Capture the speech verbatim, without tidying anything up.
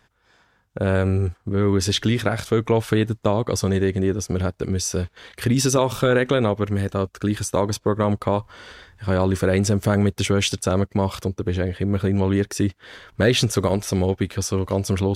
Ähm, weil es ist gleich recht viel gelaufen jeden Tag. Also nicht irgendwie, dass wir hätten müssen Krisensachen regeln, aber wir hatten halt gleich ein Tagesprogramm gehabt. Ich habe ja alle Vereinsempfänge mit der Schwester zusammen gemacht und da bist du eigentlich immer ein bisschen involviert gewesen. Meistens so ganz am Abend, also ganz am Schluss